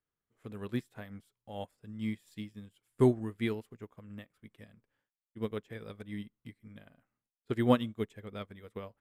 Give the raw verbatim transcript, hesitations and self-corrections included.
for the release times of the new season's full reveals, which will come next weekend. If you want to go check out that video, you can. Uh, so if you want, you can go check out that video as well.